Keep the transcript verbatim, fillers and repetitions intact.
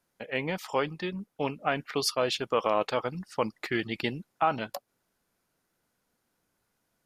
Eine enge Freundin und einflussreiche Beraterin von Königin Anne.